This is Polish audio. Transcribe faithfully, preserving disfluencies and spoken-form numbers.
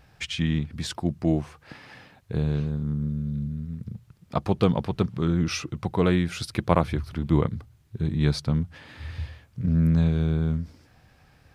biskupów, a potem, a potem już po kolei wszystkie parafie, w których byłem i jestem.